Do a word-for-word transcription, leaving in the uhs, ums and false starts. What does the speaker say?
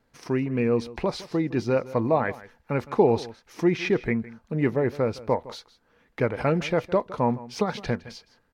free meals plus free dessert for life, and of course, free shipping on your very first box. Go to homechef dot com slash tennis.